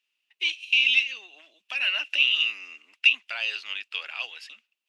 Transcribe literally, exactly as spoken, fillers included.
E ele o o Paraná tem tem praias no litoral, assim?